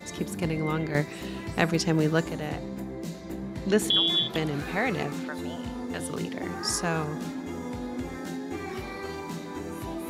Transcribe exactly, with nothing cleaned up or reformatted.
It keeps getting longer every time we look at it. This has been imperative for me as a leader. So